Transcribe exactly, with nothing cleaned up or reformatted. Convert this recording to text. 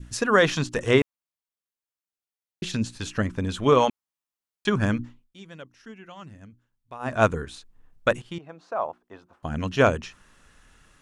considerations to aid to strengthen his will to him, even obtruded on him by others. But he himself is the final judge.